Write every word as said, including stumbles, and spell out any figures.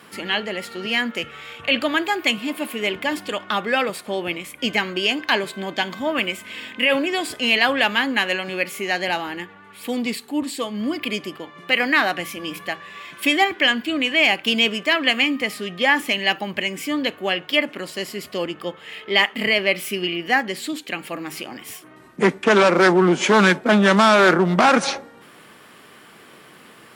del estudiante. El comandante en jefe Fidel Castro habló a los jóvenes y también a los no tan jóvenes reunidos en el aula magna de la Universidad de La Habana. Fue un discurso muy crítico, pero nada pesimista. Fidel planteó una idea que inevitablemente subyace en la comprensión de cualquier proceso histórico, la reversibilidad de sus transformaciones. Es que las revoluciones están llamadas a derrumbarse